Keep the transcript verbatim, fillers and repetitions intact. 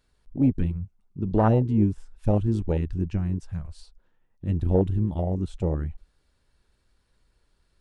Weeping, the blind youth felt his way to the giant's house, and told him all the story.